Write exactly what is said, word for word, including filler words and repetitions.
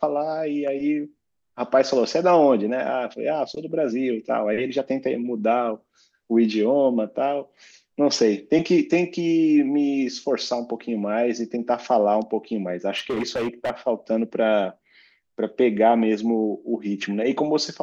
falar, e aí o rapaz falou, você é da onde, né? Ah, eu falei, ah, sou do Brasil e tal. Aí ele já tenta mudar o, o idioma e tal. Não sei, tem que, tem que me esforçar um pouquinho mais e tentar falar um pouquinho mais. Acho que é isso aí que está faltando para para pegar mesmo o ritmo, né? E como você